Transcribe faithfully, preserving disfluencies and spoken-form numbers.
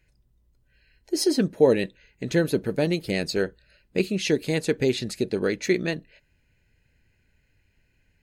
This is important in terms of preventing cancer, making sure cancer patients get the right treatment,